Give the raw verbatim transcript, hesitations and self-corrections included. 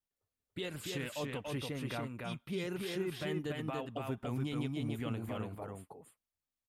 Pierwszy, pierwszy oto przysięgam i pierwszy, pierwszy będę dbał o wypełnienie umówionych warunków.